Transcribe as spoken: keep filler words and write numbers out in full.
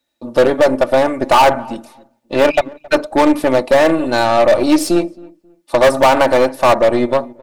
الضريبة انت فاهم بتعدي، غير لما انت تكون في مكان آه، رئيسي، فغصب عنك هتدفع ضريبة.